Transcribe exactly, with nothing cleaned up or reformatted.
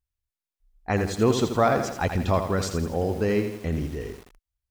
And it's no surprise, I can talk wrestling all day, any day.